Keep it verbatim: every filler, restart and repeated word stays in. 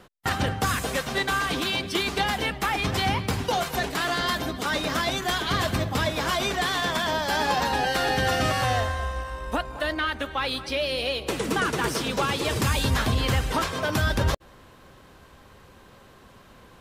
ताकत नाही जिगर पाहिजे तोच खराच भाई हाय रा आज भाई हाय रा फक्त नाद पाहिजे नादाशिवाय काही नाही रे फक्त नाद